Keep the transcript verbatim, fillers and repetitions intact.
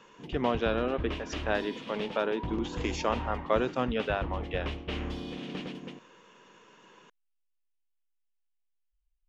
که ماجرا را به کسی تعریف کنید، برای دوست، خویشان، همکارتان یا درمانگر.